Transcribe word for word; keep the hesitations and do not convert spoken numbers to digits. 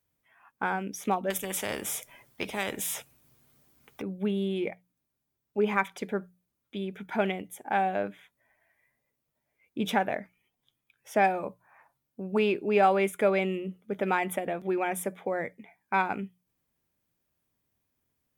um, small businesses, because we we have to pro- be proponents of each other. So we we always go in with the mindset of we want to support um,